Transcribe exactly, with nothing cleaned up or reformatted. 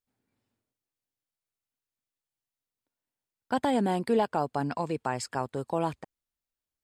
Katajamäen kyläkaupan ovi paiskautui kolahtaen.